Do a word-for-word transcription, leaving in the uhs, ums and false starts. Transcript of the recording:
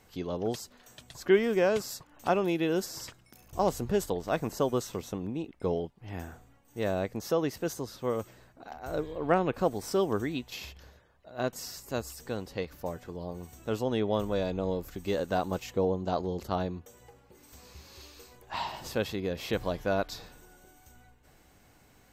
key levels. Screw you guys. I don't need this. Oh, some pistols. I can sell this for some neat gold. Yeah. Yeah, I can sell these pistols for uh, around a couple silver each. That's that's gonna take far too long. There's only one way I know of to get that much gold in that little time. Especially get a ship like that.